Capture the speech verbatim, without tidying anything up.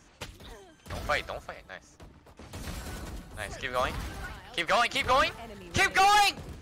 Don't fight, don't fight. Nice. Nice, keep going. Keep going, keep going! Keep going!